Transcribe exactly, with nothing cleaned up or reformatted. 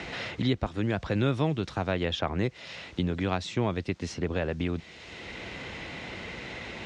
Il y est parvenu après neuf ans de travail acharné. L'inauguration avait été célébrée à l'abbaye